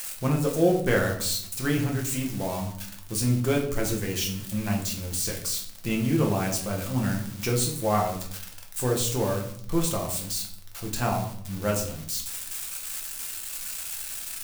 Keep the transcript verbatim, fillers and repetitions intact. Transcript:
One of the old barracks, three hundred feet long, was in good preservation in nineteen oh six, being utilized by the owner, Joseph Wild, for a store, post office, hotel, and residence.